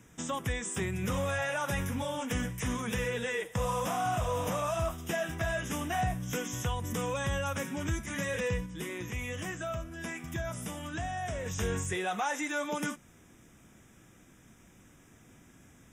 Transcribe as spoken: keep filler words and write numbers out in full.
Chanter c'est Noël avec mon ukulélé. Oh oh oh oh, quelle belle journée. Je chante Noël avec mon ukulélé. Les rires résonnent, les cœurs sont légers. C'est la magie de mon ukulélé.